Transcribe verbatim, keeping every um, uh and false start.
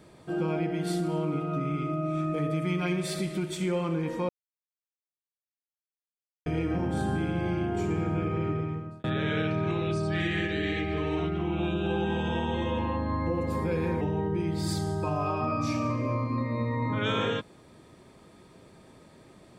Daribis moniti e divina istituzione foremos dicere et cum spiritu tuo ut verbis pacem.